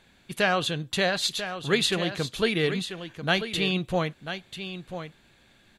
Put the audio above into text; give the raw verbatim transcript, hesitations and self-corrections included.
thousand tests, recently completed nineteen point